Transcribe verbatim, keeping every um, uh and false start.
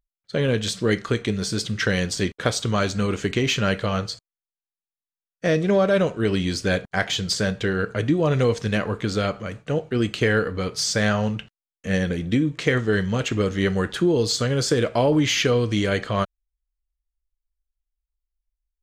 So I'm going to just right click in the system tray and say customize notification icons. And you know what? I don't really use that action center. I do want to know if the network is up. I don't really care about sound, and I do care very much about VMware Tools. So I'm going to say to always show the icon